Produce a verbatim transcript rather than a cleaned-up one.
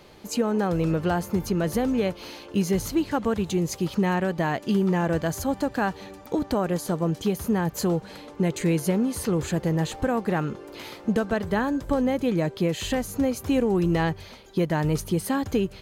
tradicionalnim vlasnicima zemlje iz svih aboriđinskih naroda i naroda s otoka u Torresovom tjesnacu. Na čijoj zemlji slušate naš program. Dobar dan, ponedjeljak je šesnaesti rujna, jedanaest je sati